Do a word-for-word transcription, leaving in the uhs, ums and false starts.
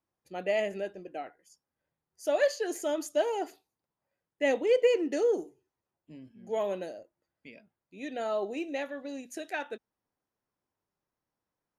My dad has nothing but daughters. So it's just some stuff that we didn't do mm-hmm. growing up. Yeah. You know, we never really took out the